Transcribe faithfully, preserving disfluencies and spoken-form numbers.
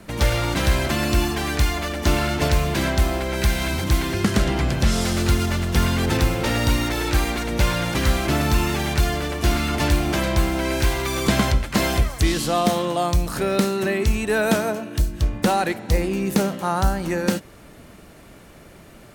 Het is al lang geleden dat ik even aan je